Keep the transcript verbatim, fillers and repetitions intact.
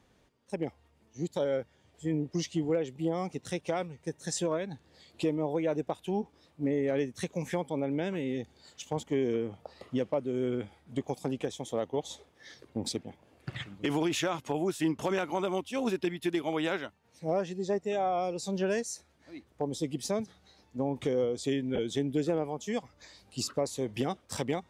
Très bien. Juste euh, une pouliche qui volage bien, qui est très calme, qui est très sereine, qui aime regarder partout, mais elle est très confiante en elle-même et je pense qu'il n'y a pas de, de contre-indication sur la course, donc c'est bien. Et vous, Richard, pour vous, c'est une première grande aventure ou vous êtes habitué des grands voyages? ah, J'ai déjà été à Los Angeles oui. pour Monsieur Gibson, donc euh, c'est une, une deuxième aventure qui se passe bien, très bien.